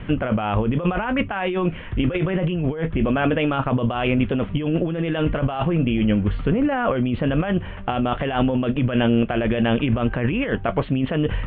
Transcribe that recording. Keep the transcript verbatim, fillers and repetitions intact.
trabaho. Di ba marami tayong iba-iba naging work, di ba? Marami tayong mga kababayan dito na yung una nilang trabaho hindi yun yung gusto nila, or minsan naman um, kailangan mo mag-iba ng talaga ng ibang career. Tapos minsan